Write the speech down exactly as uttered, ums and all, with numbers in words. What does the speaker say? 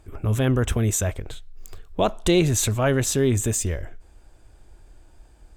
November twenty-second. What date is Survivor Series this year?